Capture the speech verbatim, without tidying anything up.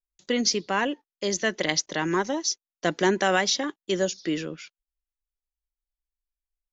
principal és de tres tramades, de planta baixa i dos pisos.